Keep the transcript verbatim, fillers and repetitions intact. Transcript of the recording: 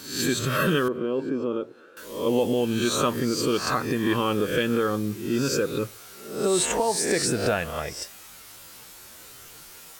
system and everything else is on it. A lot more than just something that's sort of tucked in behind the fender on the Interceptor. Those twelve sticks of dynamite.